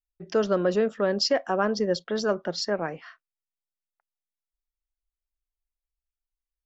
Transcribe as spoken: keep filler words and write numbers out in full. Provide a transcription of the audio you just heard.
Escriptors de major influència abans i després del Tercer Reich.